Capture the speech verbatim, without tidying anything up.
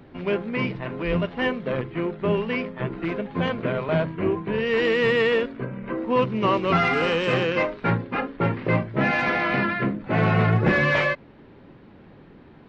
With me, and we'll attend their jubilee and see them spend their last rupees putting on the Ritz.